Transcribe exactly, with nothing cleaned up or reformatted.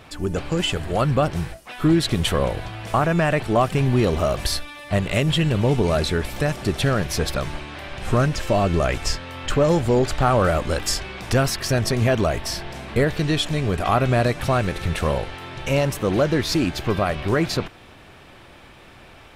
with the push of one button, cruise control, automatic locking wheel hubs, an engine immobilizer theft deterrent system, front fog lights, twelve volt power outlets, dusk sensing headlights, air conditioning with automatic climate control, and the leather seats provide great support.